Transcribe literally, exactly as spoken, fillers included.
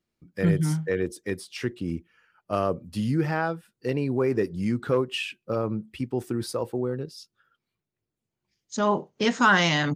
and it's Mhm. and it's it's tricky. Uh, do you have any way that you coach um, people through self-awareness? So if I am